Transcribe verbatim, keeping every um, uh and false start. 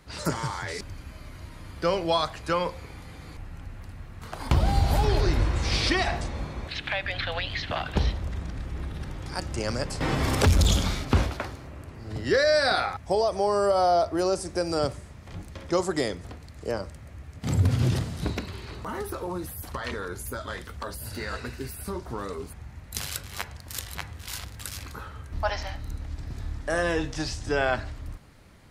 Die. Don't walk, don't... Holy shit! It's probing for weak spots. God damn it. Yeah! Whole lot more uh, realistic than the Gopher game. Yeah. Why is it always spiders that like are scary? Like they're so gross. What is it? Uh, just uh,